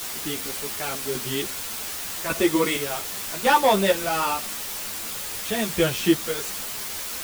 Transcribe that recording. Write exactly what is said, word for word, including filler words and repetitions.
di questo cambio di categoria. Andiamo nella Championship